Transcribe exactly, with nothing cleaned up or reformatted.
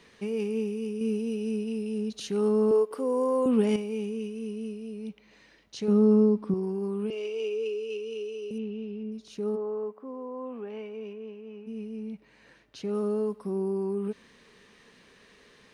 Chokure, chokure, chokure, chokure.